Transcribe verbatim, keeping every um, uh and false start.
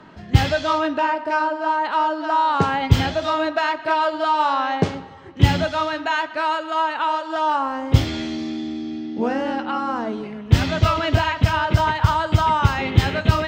Never going back, I'll lie, I'll lie. Never going back, I'll lie. Never going back, I'll lie, I'll lie. Where are you? Never going back, I'll lie, I'll lie. Never going